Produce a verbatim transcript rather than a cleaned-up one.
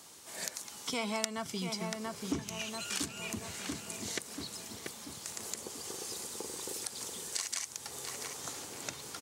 Can't have enough of you. Can't have enough of you. Can't have enough of you. Can't have enough of you.